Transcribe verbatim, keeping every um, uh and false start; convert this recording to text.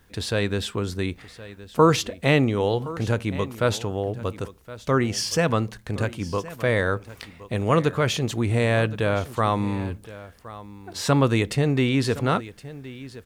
to say this was the first annual Kentucky Book Festival, but the thirty-seventh Kentucky Book Fair. And one of the questions we had uh, from some of the attendees, if not